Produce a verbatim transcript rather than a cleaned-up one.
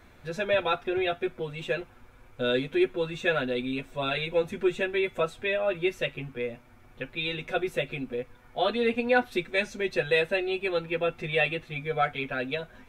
जैसे मैं बात करूं यहाँ पे पोजीशन, ये तो ये पोजीशन आ जाएगी, ये ये कौन सी पोजीशन पे, ये फर्स्ट पे है और ये सेकंड पे है, जबकि ये लिखा भी सेकंड पे। और ये देखेंगे आप सीक्वेंस में चल रहे, ऐसा नहीं है कि वन के बाद थ्री आ गया, थ्री के बाद एट आ गया,